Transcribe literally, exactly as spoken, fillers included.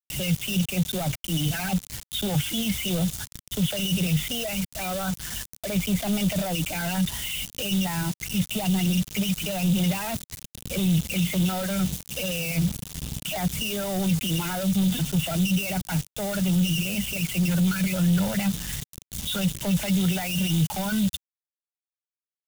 decir que su actividad, su oficio, su feligresía estaba precisamente radicada en la cristianidad. El, el señor eh, que ha sido ultimado junto a su familia era pastor de una iglesia, el señor Marlon Lora, su esposa Yurlay Rincón,